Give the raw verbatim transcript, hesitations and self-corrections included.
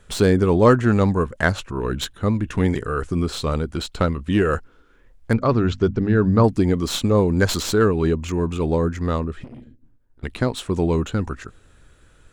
saying that a larger number of asteroids come between the Earth and the Sun at this time of year, and others that the mere melting of the snow necessarily absorbs a large amount of heat and accounts for the low temperature.